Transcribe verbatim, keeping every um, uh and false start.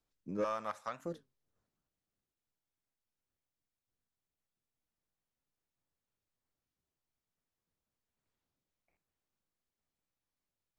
Da nach Frankfurt?